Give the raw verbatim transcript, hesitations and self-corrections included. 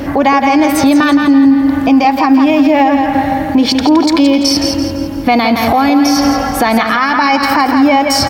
oder wenn es jemandem in der Familie nicht gut geht, wenn ein Freund seine Arbeit verliert